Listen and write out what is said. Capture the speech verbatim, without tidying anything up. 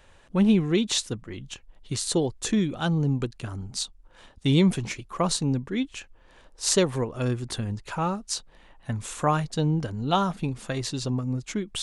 When he reached the bridge, he saw two unlimbered guns, the infantry crossing the bridge, several overturned carts, and frightened and laughing faces among the troops.